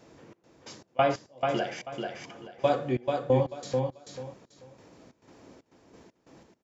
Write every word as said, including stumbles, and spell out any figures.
Spice of life, life, life. What do you what do what do